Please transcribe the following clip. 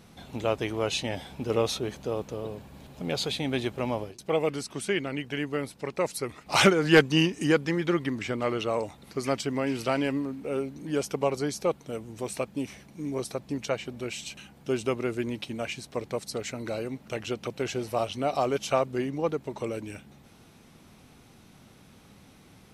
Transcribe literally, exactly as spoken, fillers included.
Dla tych właśnie dorosłych to, to, to miasto się nie będzie promować. Sprawa dyskusyjna, nigdy nie byłem sportowcem, ale jedni, jednym i drugim by się należało. To znaczy moim zdaniem jest to bardzo istotne. W, ostatnich, w ostatnim czasie dość, dość dobre wyniki nasi sportowcy osiągają, także to też jest ważne, ale trzeba by i młode pokolenie